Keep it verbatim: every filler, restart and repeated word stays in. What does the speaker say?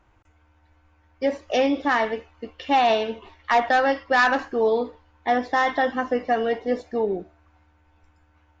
This in time became Andover Grammar School and is now John Huston Community School.